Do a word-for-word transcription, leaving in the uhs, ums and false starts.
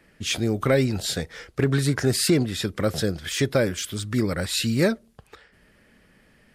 украинцы, приблизительно семьдесят процентов считают, что сбила Россия.